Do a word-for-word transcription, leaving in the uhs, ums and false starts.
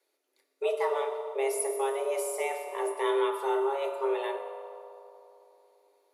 می توان به استفاده صرف از نرم افزارهای کاملا